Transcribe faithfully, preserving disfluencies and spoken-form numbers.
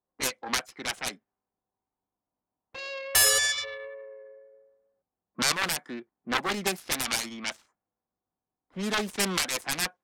でお待ちください。まもなく上り列車が参ります。黄色い線まで下がって